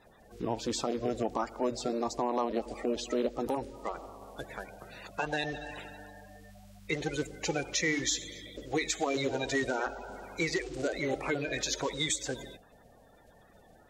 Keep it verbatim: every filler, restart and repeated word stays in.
And obviously sideways or backwards, and that's not allowed. You have to throw it straight up and down. Right, okay. And then, in terms of trying to choose which way you're going to do that, is it that your opponent has just got used to